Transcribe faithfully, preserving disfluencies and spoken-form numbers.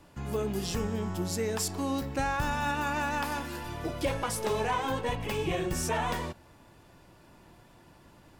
Vamos juntos escutar o que é Pastoral da Criança.